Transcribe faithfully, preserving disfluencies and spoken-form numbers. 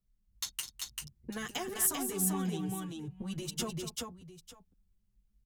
Now every Sunday morning, morning we dey chop, we dey chop, we dey chop.